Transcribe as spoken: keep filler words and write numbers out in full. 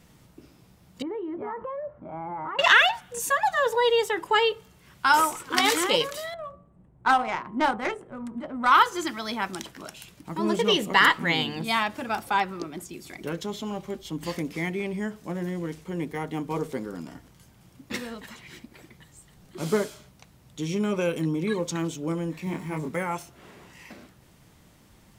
Do they use yeah. napkins? Yeah. I, I, some of those ladies are quite oh, landscaped. Oh, yeah. No, there's... Roz doesn't really have much bush. Oh, look at no these bat rings. Yeah, I put about five of them in Steve's drink. Did I tell someone to put some fucking candy in here? Why didn't anybody put any goddamn Butterfinger in there? Little Butterfingers. I bet... Did you know that in medieval times, women can't have a bath?